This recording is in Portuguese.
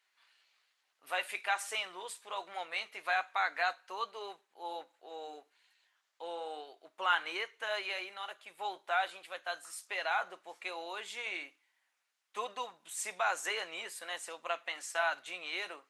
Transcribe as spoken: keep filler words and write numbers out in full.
vai ficar sem luz por algum momento e vai apagar todo o, o, o, o planeta, e aí na hora que voltar a gente vai estar desesperado, porque hoje tudo se baseia nisso, né? Se eu para pensar dinheiro,